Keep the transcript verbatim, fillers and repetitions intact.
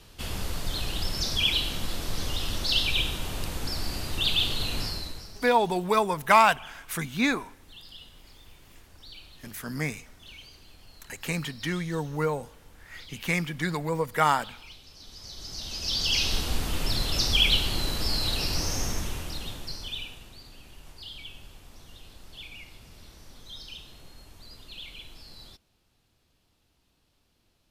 Fulfill the will of God for you and for me. I came to do your will. He came to do the will of God.